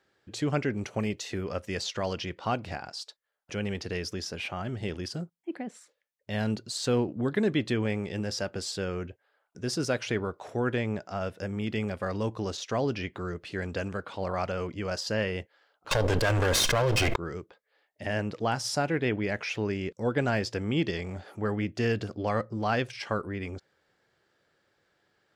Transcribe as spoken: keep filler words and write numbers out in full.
two hundred twenty-two of the Astrology Podcast. Joining me today is Lisa Scheim. Hey, Lisa. Hey, Chris. And so we're going to be doing in this episode, this is actually a recording of a meeting of our local astrology group here in Denver, Colorado, U S A, called the Denver Astrology Group. And last Saturday, we actually organized a meeting where we did live chart readings.